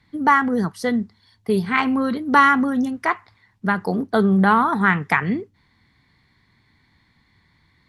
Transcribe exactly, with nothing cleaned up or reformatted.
đến ba mươi học sinh thì hai mươi đến ba mươi nhân cách, và cũng từng đó hoàn cảnh